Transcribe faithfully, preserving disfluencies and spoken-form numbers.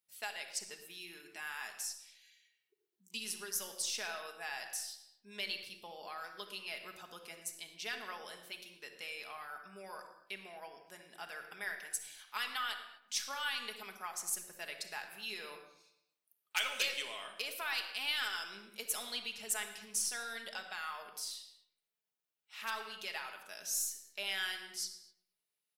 sympathetic to the view that these results show that many people are looking at Republicans in general and thinking that they are more immoral than other Americans. I'm not trying to come across as sympathetic to that view. I don't think if, you are. If I am, it's only because I'm concerned about how we get out of this. And